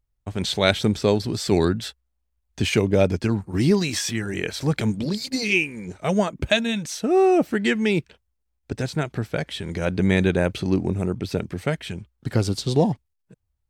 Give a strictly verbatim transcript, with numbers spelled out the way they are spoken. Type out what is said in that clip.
often slash themselves with swords to show God that they're really serious. Look, I'm bleeding. I want penance. Oh, forgive me. But that's not perfection. God demanded absolute one hundred percent perfection. Because it's his law.